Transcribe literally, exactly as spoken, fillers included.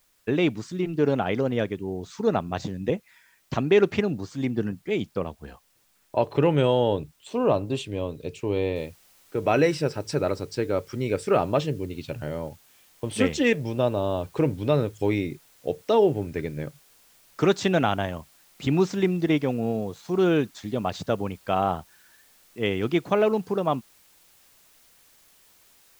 엘에이 무슬림들은 아이러니하게도 술은 안 마시는데 담배를 피는 무슬림들은 꽤 있더라고요. 아, 그러면 술을 안 드시면 애초에 그 말레이시아 자체 나라 자체가 분위기가 술을 안 마시는 분위기잖아요. 그럼 네. 술집 문화나 그런 문화는 거의 없다고 보면 되겠네요. 그렇지는 않아요. 비무슬림들의 경우 술을 즐겨 마시다 보니까 예, 여기 쿠알라룸푸르만